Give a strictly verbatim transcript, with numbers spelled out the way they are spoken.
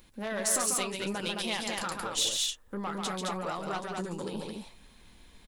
There are some things that money can't accomplish, remarked young Rockwell rather gloomily.